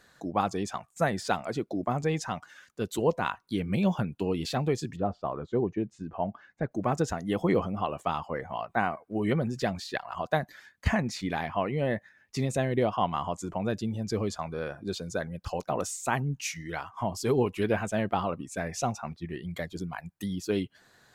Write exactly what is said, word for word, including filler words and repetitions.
古巴这一场再上，而且古巴这一场的左打也没有很多，也相对是比较少的，所以我觉得子鹏在古巴这场也会有很好的发挥。但我原本是这样想啦，但看起来因为今天三月六号嘛，子鹏在今天最后一场的热身赛里面投到了三局啦，所以我觉得他三月八号的比赛上场几率应该就是蛮低，所以